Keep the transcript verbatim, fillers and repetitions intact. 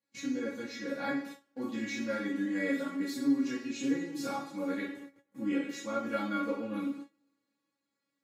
girişimlere taşıyarak o girişimlerle dünyaya damgasını vuracak işlere imza atmaları. Bu yarışma bir anlamda onun